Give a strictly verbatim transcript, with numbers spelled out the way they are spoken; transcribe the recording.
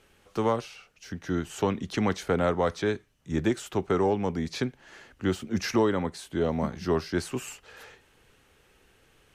var. Çünkü son iki maçı Fenerbahçe yedek stoperi olmadığı için biliyorsun üçlü oynamak istiyor ama Jorge Jesus.